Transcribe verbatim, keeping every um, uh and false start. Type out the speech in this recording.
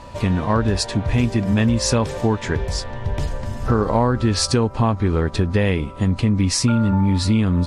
an artist who painted many self-portraits. Her art is still popular today and can be seen in museums